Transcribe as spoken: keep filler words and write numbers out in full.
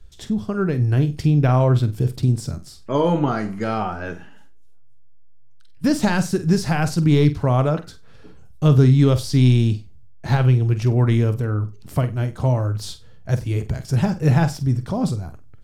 two hundred nineteen dollars and fifteen cents. Oh my God. This has to this has to be a product of the U F C having a majority of their fight night cards at the Apex. It, ha- it has to be the cause of that.